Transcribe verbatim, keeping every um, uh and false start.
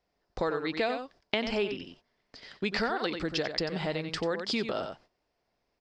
Puerto Rico, and Haiti. We currently project him heading toward Cuba.